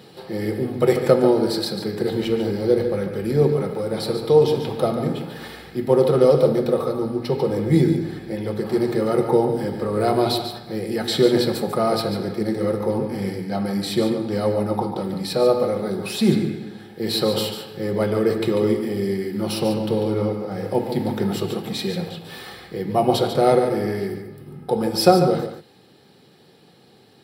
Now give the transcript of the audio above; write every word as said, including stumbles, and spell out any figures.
eh, un préstamo de sesenta y tres millones de dólares para el periodo para poder hacer todos estos cambios. Y por otro lado también trabajando mucho con el B I D en lo que tiene que ver con eh, programas eh, y acciones enfocadas en lo que tiene que ver con eh, la medición de agua no contabilizada para reducir esos eh, valores que hoy eh, no son todos los eh, óptimos que nosotros quisiéramos. Eh, vamos a estar eh, comenzando a